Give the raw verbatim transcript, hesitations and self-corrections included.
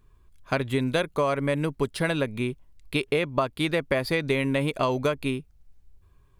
ਹਰਜਿੰਦਰ ਕੌਰ ਮੈਨੂੰ ਪੁੱਛਣ ਲੱਗੀ ਕਿ ਇਹ ਬਾਕੀ ਦੇ ਪੈਸੇ ਦੇਣ ਨਹੀਂ ਆਊਗਾ ਕੀ.